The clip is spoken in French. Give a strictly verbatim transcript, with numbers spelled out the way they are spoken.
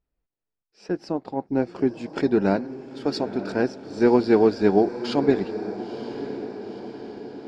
sept cent trente-neuf rue du Pré de l'Âne, soixante-treize, zéro zéro zéro, Chambéry